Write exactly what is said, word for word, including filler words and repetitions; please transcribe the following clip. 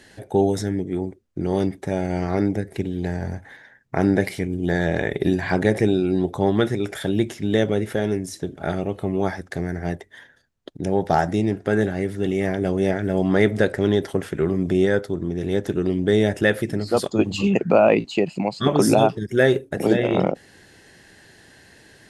قوة زي ما بيقول ان هو انت عندك ال عندك ال الحاجات المقومات اللي تخليك اللعبة دي فعلا تبقى رقم واحد كمان عادي. لو بعدين البادل هيفضل يعلى ويعلى، وما يبدأ كمان يدخل في الأولمبيات والميداليات الأولمبية هتلاقي في تنافس بالظبط، أكبر. ويتشير بقى، يتشير في اه مصر كلها. بالظبط، هتلاقي هتلاقي ويبقى